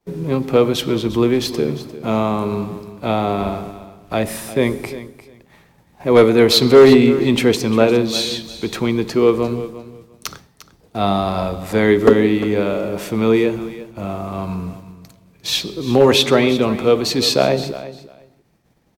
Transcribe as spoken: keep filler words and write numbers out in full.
you know, Purvis was oblivious to. Um, uh, I think, however, there are some very interesting letters between the two of them. Uh, very, very uh, familiar. Um, more restrained on Purvis's side.